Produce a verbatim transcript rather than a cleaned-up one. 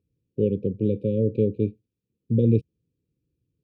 Puerto Plata, ok, ok. Vale,